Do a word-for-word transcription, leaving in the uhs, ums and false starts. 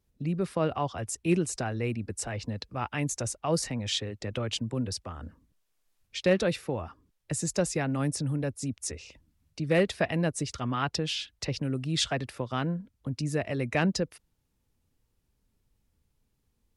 Liebevoll auch als Edelstar-Lady bezeichnet, war einst das Aushängeschild der Deutschen Bundesbahn. Stellt euch vor, es ist das Jahr neunzehnhundertsiebzig. Die Welt verändert sich dramatisch, Technologie schreitet voran und dieser elegante